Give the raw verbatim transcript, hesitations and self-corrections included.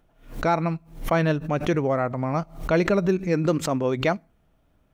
കാരണം ഫൈനൽ മറ്റൊരു പോരാട്ടമാണ്. കളിക്കളത്തിൽ എന്തും സംഭവിക്കാം.